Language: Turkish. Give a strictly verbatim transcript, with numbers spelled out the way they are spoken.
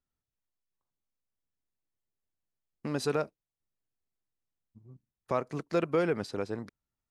Mesela farklılıkları böyle mesela senin